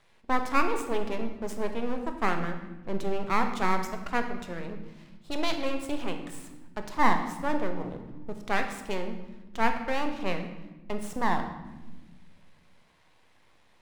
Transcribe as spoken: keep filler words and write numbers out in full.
While Thomas Lincoln was living with a farmer and doing odd jobs of carpentering, he met Nancy Hanks, a tall, slender woman with dark skin, dark brown hair, and small,